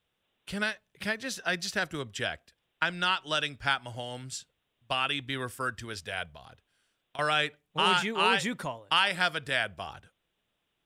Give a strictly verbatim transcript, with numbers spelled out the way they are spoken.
Can I can I just I just have to object. I'm not letting Pat Mahomes' body be referred to as dad bod. All right. What I, would you what I, would you call it? I have a dad bod.